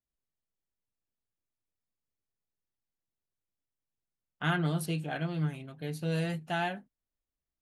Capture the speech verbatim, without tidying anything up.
Ah, no, sí, claro, me imagino que eso debe estar.